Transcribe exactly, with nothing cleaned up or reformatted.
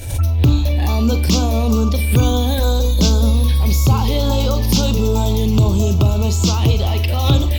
I'm the clown with the front. I'm sat here late October and you're not here by my side. I can't